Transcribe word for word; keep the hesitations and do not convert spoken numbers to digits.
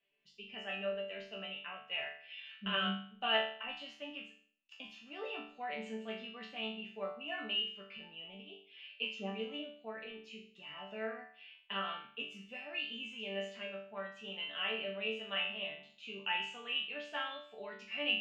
just because I know that there's so many out there. Um, Mhm. but I just think it's it's really important since like you were saying before, we are made for community. It's Yep. really important to gather. Um, it's very easy in this time of quarantine, and I am raising my hand to isolate yourself or to kind of